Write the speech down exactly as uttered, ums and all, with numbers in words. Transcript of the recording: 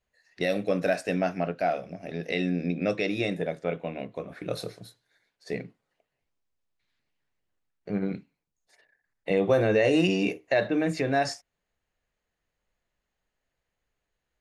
Y hay un contraste más marcado, ¿no? Él, él no quería interactuar con, con los filósofos. Sí. Mm, eh, bueno, de ahí eh, tú mencionaste